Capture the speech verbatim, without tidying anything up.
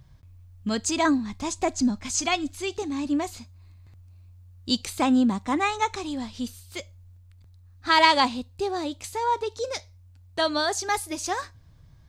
もちろん私たちも頭についてまいります。戦にまかない係は必須。腹が減っては戦はできぬと申しますでしょ。